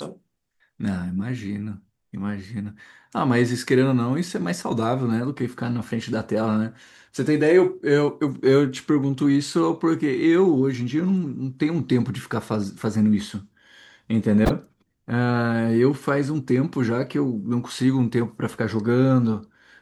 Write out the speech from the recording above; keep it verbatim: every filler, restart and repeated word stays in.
Não, imagino, imagino. Ah, mas isso, querendo ou não, isso é mais saudável, né, do que ficar na frente da tela, né? Pra você tem ideia, eu, eu, eu, eu te pergunto isso porque eu, hoje em dia, eu não, não tenho um tempo de ficar faz- fazendo isso, entendeu? Ah, eu faz um tempo já que eu não consigo um tempo para ficar jogando,